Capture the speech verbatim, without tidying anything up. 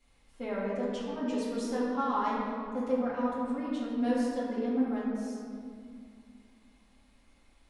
Very, the charges were so high that they were out of reach of most of the immigrants.